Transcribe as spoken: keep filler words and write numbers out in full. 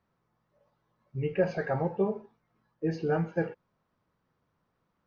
Mika Sakamoto es Lancer Rosso.